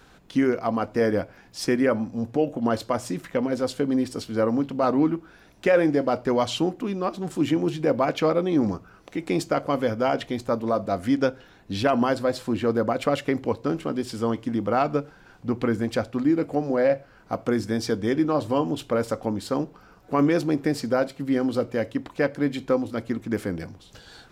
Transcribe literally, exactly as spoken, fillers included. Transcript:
que a matéria seria um pouco mais pacífica, mas as feministas fizeram muito barulho, querem debater o assunto e nós não fugimos de debate hora nenhuma. Porque quem está com a verdade, quem está do lado da vida, jamais vai se fugir ao debate. Eu acho que é importante uma decisão equilibrada do presidente Arthur Lira, como é a presidência dele, e nós vamos para essa comissão com a mesma intensidade que viemos até aqui, porque acreditamos naquilo que defendemos.